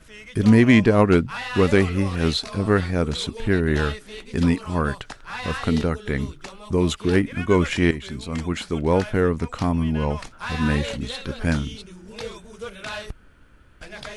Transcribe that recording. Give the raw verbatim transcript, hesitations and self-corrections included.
It may be doubted whether he has ever had a superior in the art of conducting those great negotiations on which the welfare of the Commonwealth of Nations depends.